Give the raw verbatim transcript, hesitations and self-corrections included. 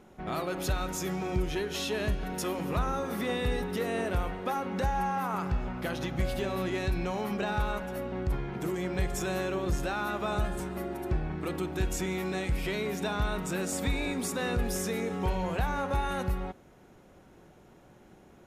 Ale přát si může vše, co v hlavě tě napadá. Každý by chtěl jenom brát, druhým nechce rozdávat. Proto teď si nechej zdát, se svým snem si pohrávat.